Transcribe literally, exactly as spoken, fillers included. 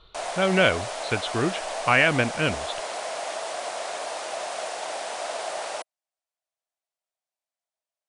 "No, no," said Scrooge. "I am in earnest."